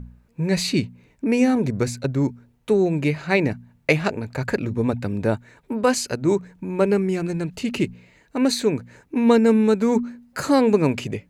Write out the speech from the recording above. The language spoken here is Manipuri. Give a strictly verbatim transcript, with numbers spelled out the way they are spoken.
ꯉꯁꯤ ꯃꯤꯌꯥꯝꯒꯤ ꯕꯁ ꯑꯗꯨ ꯇꯣꯡꯒꯦ ꯍꯥꯏꯅ ꯑꯩꯍꯥꯛꯅ ꯀꯥꯈꯠꯂꯨꯕ ꯃꯇꯝꯗ ꯕꯁ ꯑꯗꯨ ꯃꯅꯝ ꯌꯥꯝꯅ ꯅꯝꯊꯤꯈꯤ ꯑꯃꯁꯨꯡ ꯃꯅꯝ ꯑꯗꯨ ꯈꯥꯡꯕ ꯉꯝꯈꯤꯗꯦ ꯫